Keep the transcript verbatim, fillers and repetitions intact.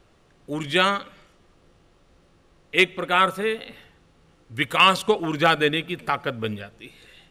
ऊर्जा एक प्रकार से विकास को ऊर्जा देने की ताकत बन जाती है।